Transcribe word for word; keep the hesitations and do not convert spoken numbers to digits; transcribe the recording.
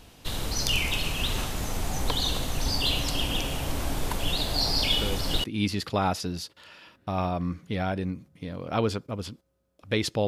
The, the easiest classes. Um, yeah, I didn't, you know, I was a, I was a baseball